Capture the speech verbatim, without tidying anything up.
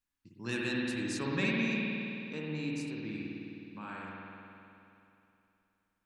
live into. So maybe it needs to be my